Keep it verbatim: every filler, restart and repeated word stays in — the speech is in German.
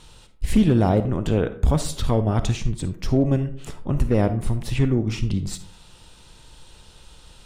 Viele leiden unter posttraumatischen Symptomen und werden vom psychologischen Dienst